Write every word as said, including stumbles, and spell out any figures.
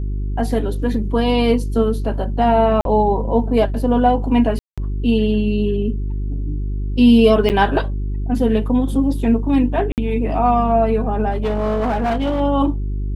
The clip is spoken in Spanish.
hacer los presupuestos, ta, ta, ta, o, o cuidar solo la documentación y, y ordenarla, hacerle como su gestión documental. Y yo dije, ay, ojalá yo, ojalá yo.